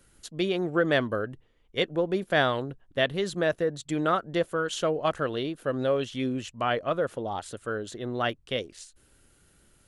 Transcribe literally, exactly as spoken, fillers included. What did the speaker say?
being remembered, it will be found that his methods do not differ so utterly from those used by other philosophers in like case.